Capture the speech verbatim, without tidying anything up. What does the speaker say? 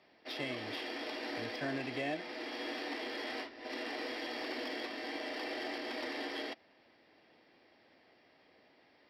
change. I'm going to turn it again.